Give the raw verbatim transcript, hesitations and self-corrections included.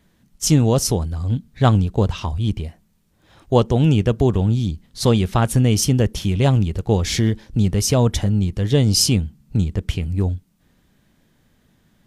尽我所能让你过得好一点。我懂你的不容易，所以发自内心的体谅你的过失，你的消沉，你的任性，你的平庸。